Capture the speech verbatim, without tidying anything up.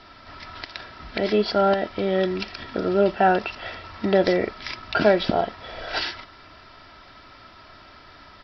I D slot, and a little pouch, another card slot.